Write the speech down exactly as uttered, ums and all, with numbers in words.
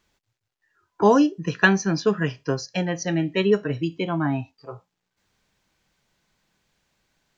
Hoy descansan sus restos en el Cementerio Presbítero Maestro.